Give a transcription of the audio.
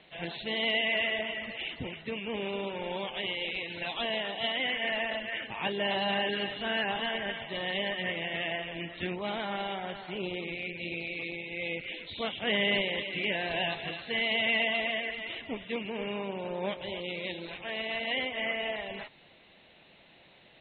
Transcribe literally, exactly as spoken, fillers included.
حسين ودموع العين على الخدين تواسيني صحيت يا حسين ودموع العين